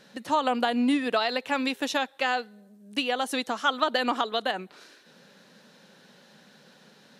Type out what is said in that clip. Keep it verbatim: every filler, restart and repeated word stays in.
Vi talar om det här nu då, eller kan vi försöka dela så vi tar halva den och halva den?